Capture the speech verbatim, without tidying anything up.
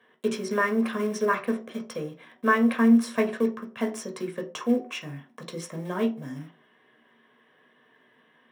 It is mankind's lack of pity, mankind's fatal propensity for torture that is the nightmare.